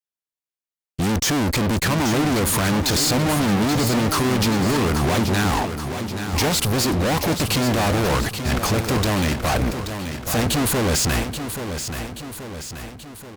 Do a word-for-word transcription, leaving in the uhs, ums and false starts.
You too can become a radio friend to someone in need of an encouraging word right now. Just visit walk with the king dot org and click the donate button. Thank you for listening.